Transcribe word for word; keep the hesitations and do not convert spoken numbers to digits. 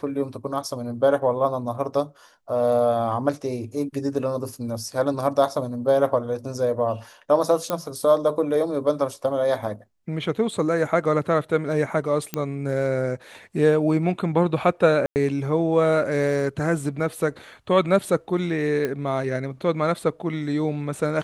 كل يوم تكون احسن من امبارح. والله انا النهارده آه عملت ايه ايه الجديد اللي انا ضفته لنفسي؟ هل النهارده احسن من امبارح ولا الاتنين زي بعض؟ لو ما سالتش نفسك السؤال ده كل يوم يبقى انت مش هتعمل اي حاجه. مش هتوصل لأي حاجة ولا تعرف تعمل أي حاجة أصلا. آه، يا- وممكن برضو حتى اللي هو آه، تهذب نفسك، تقعد نفسك كل مع يعني تقعد مع نفسك كل يوم مثلا